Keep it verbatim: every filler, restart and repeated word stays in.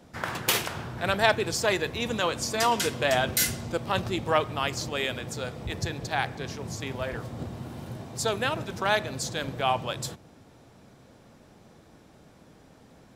And I'm happy to say that even though it sounded bad, the puntee broke nicely and it's, a, it's intact, as you'll see later. So now to the dragon stem goblet.